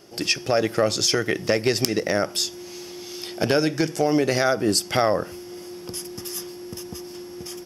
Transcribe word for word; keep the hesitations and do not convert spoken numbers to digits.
voltage applied across the circuit. That gives me the amps. Another good formula to have is power.